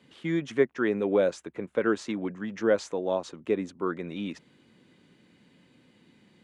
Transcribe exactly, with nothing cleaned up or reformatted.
Huge victory in the West, the Confederacy would redress the loss of Gettysburg in the East.